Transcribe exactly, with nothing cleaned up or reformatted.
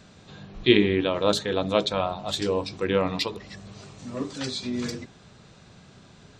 y la verdad es que el Andratx ha sido superior a nosotros.